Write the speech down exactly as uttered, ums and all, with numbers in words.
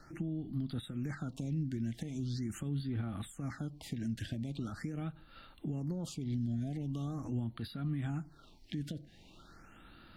متسلحة بنتائج فوزها الساحق في الانتخابات الأخيرة وضعف المعارضة وانقسامها لتطبيق